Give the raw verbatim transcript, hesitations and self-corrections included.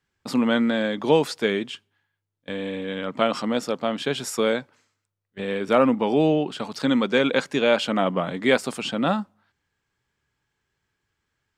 עשינו מעין growth stage, אלפיים וחמש עשרה אלפיים ושש עשרה, זה היה לנו ברור שאנחנו צריכים למדל איך תראה השנה הבאה. הגיע סוף השנה,